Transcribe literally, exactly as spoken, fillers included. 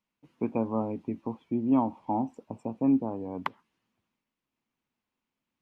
peut avoir été poursuivi en France à certaines périodes.